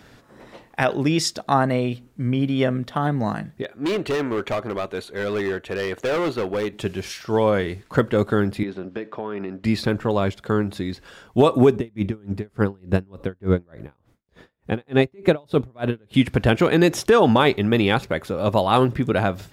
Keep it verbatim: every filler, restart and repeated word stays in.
at least on a medium timeline. Yeah, me and Tim were talking about this earlier today. If there was a way to destroy cryptocurrencies and Bitcoin and decentralized currencies, what would they be doing differently than what they're doing right now? And and I think it also provided a huge potential, and it still might in many aspects, of, of allowing people to have